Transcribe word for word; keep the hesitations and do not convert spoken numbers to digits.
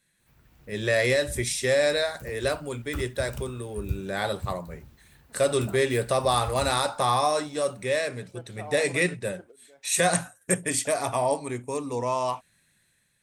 العيال في الشارع لموا البلي بتاعي كله، العيال الحرامية خدوا البلي طبعا، وانا قعدت اعيط جامد، شقة كنت شقة متضايق عمرك كله جدا. قدام. شقة شقة عمري كله راح.